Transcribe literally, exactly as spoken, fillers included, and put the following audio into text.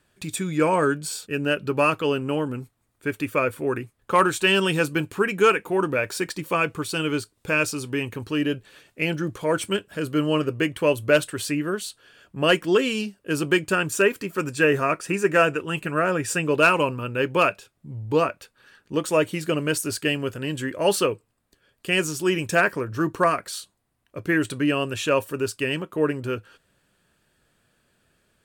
fifty-two yards in that debacle in Norman, fifty-five forty. Carter Stanley has been pretty good at quarterback. sixty-five percent of his passes are being completed. Andrew Parchment has been one of the Big twelve's best receivers. Mike Lee is a big-time safety for the Jayhawks. He's a guy that Lincoln Riley singled out on Monday, but, but, looks like he's going to miss this game with an injury. Also, Kansas leading tackler Drew Prox appears to be on the shelf for this game, according to